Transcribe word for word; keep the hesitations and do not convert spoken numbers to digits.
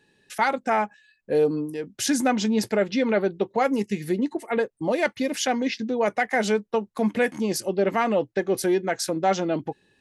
Czwarta, przyznam, że nie sprawdziłem nawet dokładnie tych wyników, ale moja pierwsza myśl była taka, że to kompletnie jest oderwane od tego, co jednak sondaże nam pokazują.